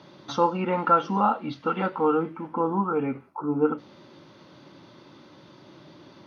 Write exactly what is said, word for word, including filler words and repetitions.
Khaxoggiren kasua historiak oroituko du bere krudeltasunagatik.